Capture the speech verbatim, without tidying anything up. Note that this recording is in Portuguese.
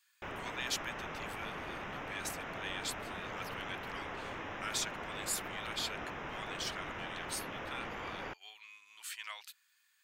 Qual é a expectativa do P S D para este ato eleitoral? Acha que podem subir? Acha que podem chegar à maioria absoluta? Ou, ou no final de